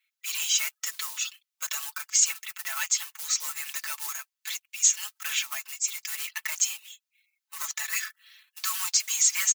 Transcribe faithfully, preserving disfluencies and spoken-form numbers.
Переезжать ты должен, потому как всем преподавателям по условиям договора предписано проживать на территории Академии. Во-вторых, думаю, тебе известно,